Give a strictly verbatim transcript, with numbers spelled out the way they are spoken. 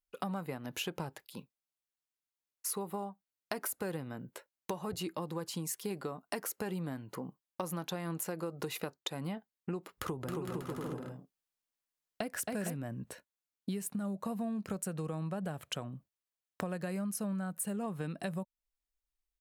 Omawiane przypadki. Słowo eksperyment pochodzi od łacińskiego experimentum, oznaczającego doświadczenie lub próbę. Eksperyment jest naukową procedurą badawczą, polegającą na celowym ewokowaniu